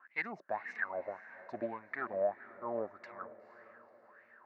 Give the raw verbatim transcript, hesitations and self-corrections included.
It is best, however, to be in good air all the time.